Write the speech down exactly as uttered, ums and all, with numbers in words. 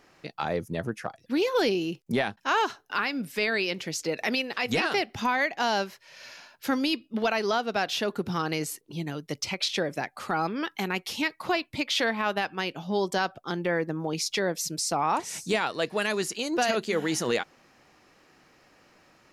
I've never tried it. Really? Yeah. Oh, I'm very interested. I mean, I think yeah. that part of, for me, what I love about Shokupan is, you know, the texture of that crumb. And I can't quite picture how that might hold up under the moisture of some sauce. Yeah. Like when I was in but, Tokyo recently,